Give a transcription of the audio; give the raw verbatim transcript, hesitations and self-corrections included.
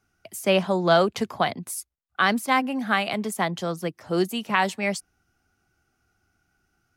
say hello to Quince. I'm snagging high-end essentials like cozy cashmere